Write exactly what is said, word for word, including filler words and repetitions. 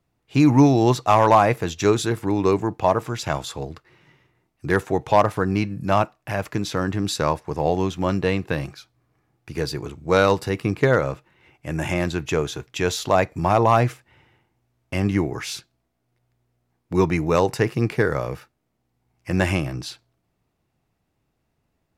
He rules our life as Joseph ruled over Potiphar's household. Therefore, Potiphar need not have concerned himself with all those mundane things, because it was well taken care of in the hands of Joseph, just like my life and yours will be well taken care of in the hands